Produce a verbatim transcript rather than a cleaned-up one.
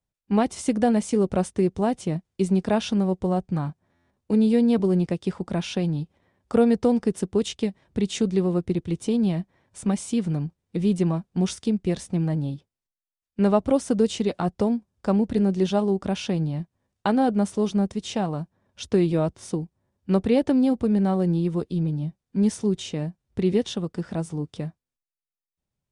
Мать всегда носила простые платья из некрашенного полотна. У нее не было никаких украшений, кроме тонкой цепочки причудливого переплетения с массивным, видимо, мужским перстнем на ней. На вопросы дочери о том, кому принадлежало украшение, она односложно отвечала, что ее отцу, но при этом не упоминала ни его имени, ни случая, приведшего к их разлуке.